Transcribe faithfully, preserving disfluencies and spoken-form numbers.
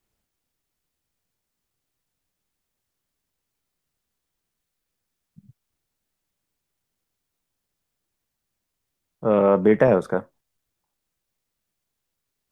अ, बेटा है उसका।